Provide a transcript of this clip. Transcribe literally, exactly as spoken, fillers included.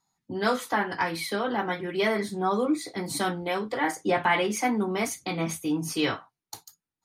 No obstant això, la majoria dels nòduls en són neutres i apareixen només en extinció.